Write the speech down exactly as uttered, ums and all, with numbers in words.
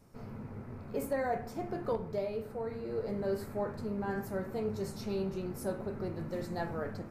Is there a typical day for you in those fourteen months, or are things just changing so quickly that there's never a typical